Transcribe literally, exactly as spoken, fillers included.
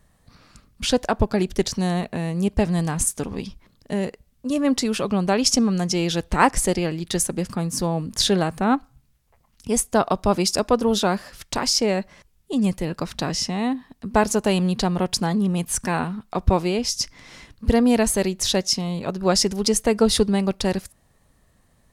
Przedapokaliptyczny, niepewny nastrój. Nie wiem, czy już oglądaliście, mam nadzieję, że tak. Serial liczy sobie w końcu trzy lata. Jest to opowieść o podróżach w czasie i nie tylko w czasie. Bardzo tajemnicza, mroczna niemiecka opowieść. Premiera serii trzeciej odbyła się dwudziestego siódmego czerwca